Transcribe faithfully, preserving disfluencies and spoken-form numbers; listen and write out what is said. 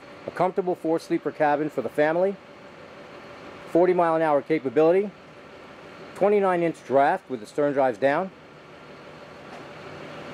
a comfortable four-sleeper cabin for the family, forty mile an hour capability, twenty-nine inch draft with the stern drives down,